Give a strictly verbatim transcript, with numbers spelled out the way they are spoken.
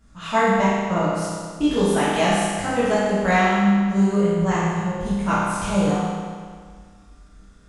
Hardback bugs, beetles I guess, colored like the brown, blue, and black of a peacock's tail.